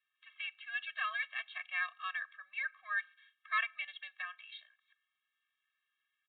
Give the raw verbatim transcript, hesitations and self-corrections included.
to save two hundred dollars at checkout on our premier course, Product Management Foundations.